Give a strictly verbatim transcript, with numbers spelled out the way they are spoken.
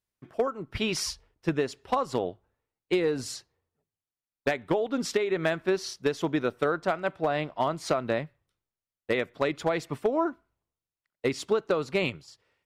important piece to this puzzle is that Golden State and Memphis, this will be the third time they're playing on Sunday. They have played twice before. They split those games.